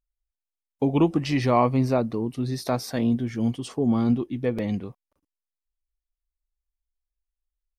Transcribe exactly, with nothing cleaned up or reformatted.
O grupo de jovens adultos está saindo juntos fumando e bebendo.